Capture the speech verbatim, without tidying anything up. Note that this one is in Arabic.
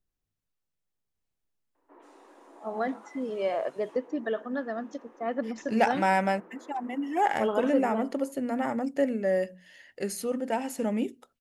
هو انت جددتي البلكونه زي ما انت كنت عايزه بنفس لا، الديزاين ما ما نسيتش اعملها. ولا كل غيرتي اللي الديزاين؟ عملته بس ان انا عملت ال- السور بتاعها سيراميك.